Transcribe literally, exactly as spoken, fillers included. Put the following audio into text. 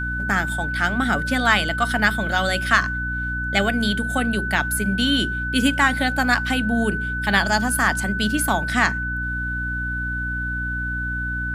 ต่างของทั้งมหาวิทยาลัยและก็คณะของเราเลยค่ะและวันนี้ทุกคนอยู่กับซินดี้ดิธิตา เครือรัตนไพบูลย์คณะรัฐศาสตร์ชั้นปีที่สองค่ะ